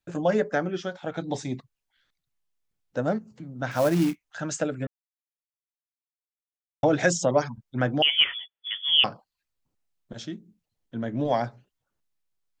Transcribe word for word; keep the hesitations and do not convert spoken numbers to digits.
في الميه بتعمل له شويه حركات بسيطه، تمام، بحوالي خمسة آلاف جنيه. هو الحصه الواحده المجموعه، ماشي، المجموعه